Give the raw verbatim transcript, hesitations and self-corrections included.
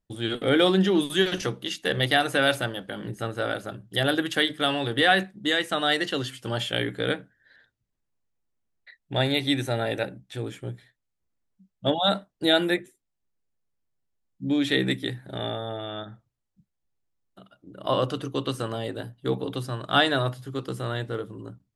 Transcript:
Uzuyor. Öyle olunca uzuyor çok. İşte mekanı seversem yapıyorum, insanı seversem. Genelde bir çay ikramı oluyor. Bir ay, bir ay sanayide çalışmıştım aşağı yukarı. Manyak iyiydi sanayide çalışmak. Ama Yandex bu şeydeki aa, Atatürk Otosanayi'de. Yok Otosanayi. Aynen Atatürk Otosanayi tarafında.